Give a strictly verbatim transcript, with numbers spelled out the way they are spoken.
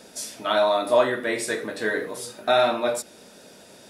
nylons, all your basic materials. Um, let's